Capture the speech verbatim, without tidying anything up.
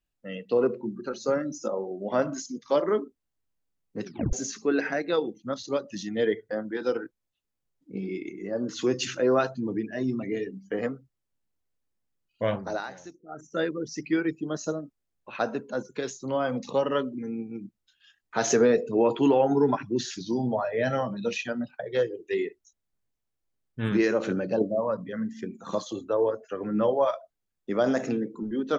يعني طالب كمبيوتر ساينس او مهندس متخرج متخصص في كل حاجه وفي نفس الوقت جينيريك، فاهم؟ بيقدر ي- يعمل سويتش في اي وقت ما بين اي مجال، فاهم؟ فاهم. على عكس بتاع السايبر سيكيورتي مثلا، وحد بتاع الذكاء الاصطناعي متخرج من حاسبات، هو طول عمره محبوس في زون معينه، ما بيقدرش يعمل حاجه غير ديت. امم بيقرا في المجال دوت، بيعمل في التخصص دوت، رغم ان هو يبان لك ان الكمبيوتر